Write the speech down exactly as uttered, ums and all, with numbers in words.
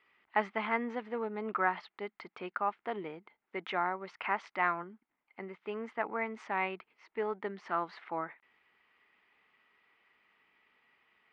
As the hands of the women grasped it to take off the lid, the jar was cast down, and the things that were inside spilled themselves forth.